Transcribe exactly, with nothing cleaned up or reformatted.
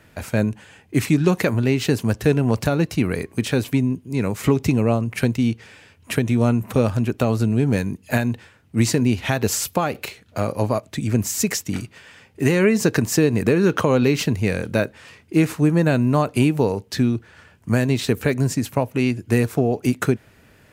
And if you look at Malaysia's maternal mortality rate, which has been, you know, floating around twenty, twenty-one per one hundred thousand women, and recently had a spike uh, of up to even sixty, there is a concern here. There is a correlation here that if women are not able to manage their pregnancies properly, therefore it could